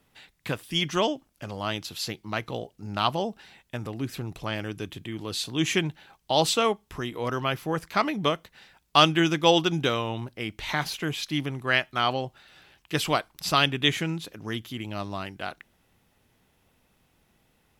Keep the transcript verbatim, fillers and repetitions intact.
Cathedral, an Alliance of Saint Michael novel, and The Lutheran Planner, The To-Do List Solution. Also, pre-order my forthcoming book, Under the Golden Dome, a Pastor Stephen Grant novel. Guess what? Signed editions at ray keating online dot com.